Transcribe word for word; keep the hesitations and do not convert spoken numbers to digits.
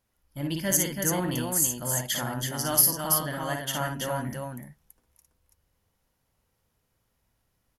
And because it donates electrons, it is also called an electron donor.